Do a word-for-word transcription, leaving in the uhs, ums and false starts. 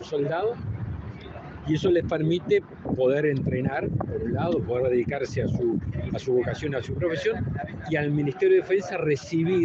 soldados, y eso les permite poder entrenar, por un lado, poder dedicarse a su, a su vocación, a su profesión, y al Ministerio de Defensa recibir